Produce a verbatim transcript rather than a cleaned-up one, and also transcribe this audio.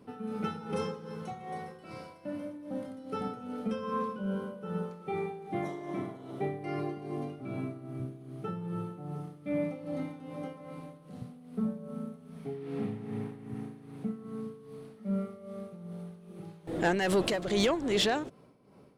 Un avocat brillant déjà.